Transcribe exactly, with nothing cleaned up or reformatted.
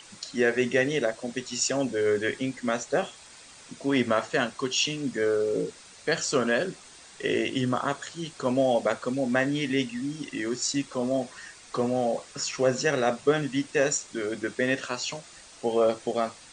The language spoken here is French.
qui avait gagné la compétition de, de Ink Master. Du coup, il m'a fait un coaching euh, personnel et il m'a appris comment, bah, comment manier l'aiguille et aussi comment, comment choisir la bonne vitesse de, de pénétration pour, euh, pour un